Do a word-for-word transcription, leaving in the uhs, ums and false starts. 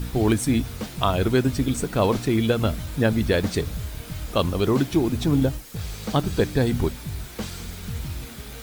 Policy Ayurveda ചികിത്സ cover ചെയ്യില്ലെന്നാ ഞാൻ വിചാരിച്ചേ. തന്നവരോട് ചോദിച്ചുമില്ല. അത് തെറ്റായിപ്പോയി.